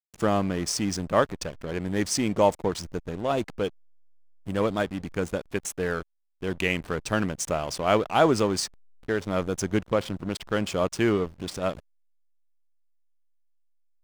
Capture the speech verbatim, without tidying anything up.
from a seasoned architect, right? I mean, they've seen golf courses that they like, but, you know, it might be because that fits their, their game for a tournament style. So I, I was always curious now. That's a good question for Mister Crenshaw, too, of just how,